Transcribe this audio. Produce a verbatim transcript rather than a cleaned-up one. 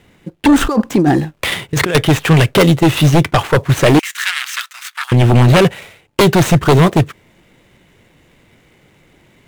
tout soit optimal. Est-ce que la question de la qualité physique, parfois poussée à l'extrême dans certains sports au niveau mondial, est aussi présente et